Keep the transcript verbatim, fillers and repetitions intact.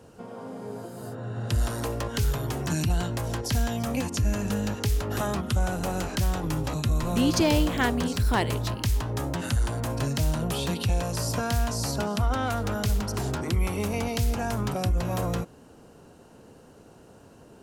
دیجی حمید خارجی. دلم شکست است و هم میمیرم برات.